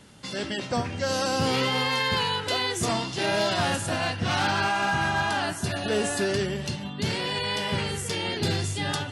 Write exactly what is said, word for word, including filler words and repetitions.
Aimer ton cœur, aimer son cœur à sa grâce, laisser